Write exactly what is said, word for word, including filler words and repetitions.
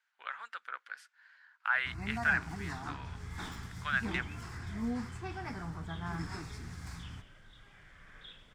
jugar juntos, pero pues ahí estaremos viendo con el tiempo.